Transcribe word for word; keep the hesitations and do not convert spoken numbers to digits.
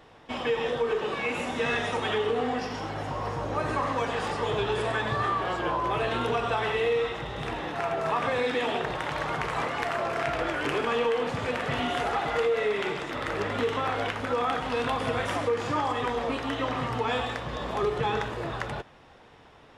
Libéraux pour le Brésilien, sur maillot rouge. On va les encourager ce score de deux cents mètres. Dans la ligne droite d'arrivée, Raphaël Ribeiro. Le maillot rouge fait le piste. Et n'oubliez pas, le un finalement c'est Maxime Beauchamp et non Rudy Lyon qui pourrait en local.